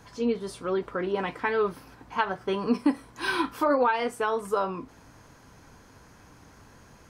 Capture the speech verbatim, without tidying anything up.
packaging is just really pretty, and I kind of have a thing for Y S L's um,